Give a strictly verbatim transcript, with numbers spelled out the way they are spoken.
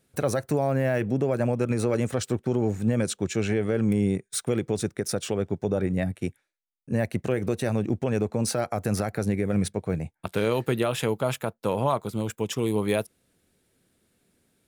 Teraz aktuálne aj budovať a modernizovať infraštruktúru v Nemecku, čo je veľmi skvelý pocit, keď sa človeku podarí nejaký, nejaký projekt dotiahnuť úplne do konca a ten zákazník je veľmi spokojný. A to je opäť ďalšia ukážka toho, ako sme už počuli vo viac